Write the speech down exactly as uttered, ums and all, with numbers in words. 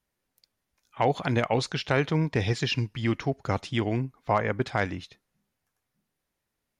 Auch an der Ausgestaltung der hessischen Biotopkartierung war er beteiligt.